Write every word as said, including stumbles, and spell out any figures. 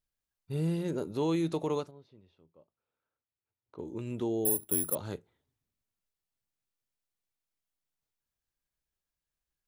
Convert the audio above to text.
ええ、などういうところが楽しいんでしょうか？こう、運動というか、はい。